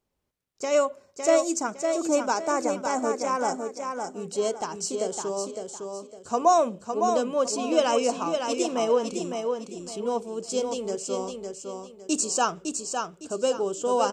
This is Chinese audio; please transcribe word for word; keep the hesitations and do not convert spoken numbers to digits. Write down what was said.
加油！战一场就可以把大奖带回家了。雨杰打气地说 ：“Come on， 我们的默契越来越好，一定没问题。”奇诺夫坚定地说：“一起上，一起上！”可贝果说完，